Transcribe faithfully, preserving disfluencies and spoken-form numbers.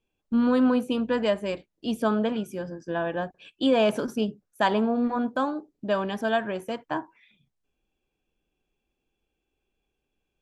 Muy, muy simples de hacer y son deliciosos, la verdad. Y de eso sí, salen un montón de una sola receta.